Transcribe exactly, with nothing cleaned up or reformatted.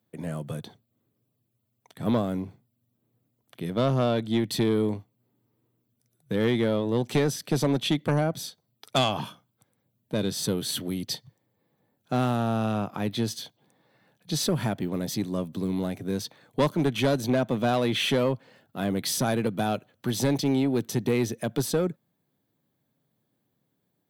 right now, but come on. Give a hug, you two. There you go. A little kiss. Kiss on the cheek, perhaps. Oh, that is so sweet. Uh, I just, just so happy when I see love bloom like this. Welcome to Judd's Napa Valley Show. I am excited about presenting you with today's episode.